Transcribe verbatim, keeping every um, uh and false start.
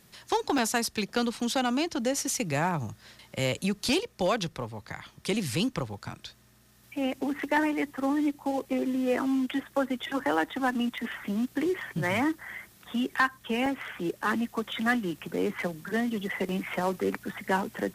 Vamos começar explicando o funcionamento desse cigarro é, e o que ele pode provocar, o que ele vem provocando. É, o cigarro eletrônico, ele é um dispositivo relativamente simples, uhum. né? Que aquece a nicotina líquida. Esse é o grande diferencial dele para o cigarro tradicional.